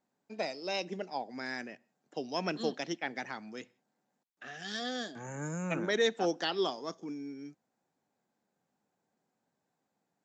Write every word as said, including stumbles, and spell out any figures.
ตั้งแต่แรกที่มันออกมาเนี่ยผมว่ามันโฟกัสที่การกระทำเว้ยอ่ามันไม่ได้โฟกัสหรอกว่าคุณ